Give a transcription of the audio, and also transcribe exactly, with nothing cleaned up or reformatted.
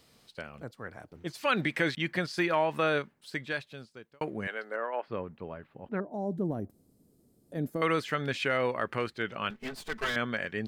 down. That's where it happens. It's fun because you can see all the suggestions that don't win, and they're also delightful. They're all delightful. And photos from the show are posted on Instagram at